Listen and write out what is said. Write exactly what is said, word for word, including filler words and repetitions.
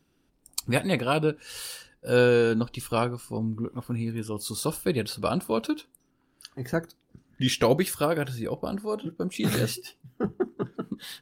Wir hatten ja gerade äh, noch die Frage vom Glöckner von Herisau zur Software, die hattest du beantwortet. Exakt. Die Staubig-Frage hatte sie auch beantwortet beim Cheese-Test.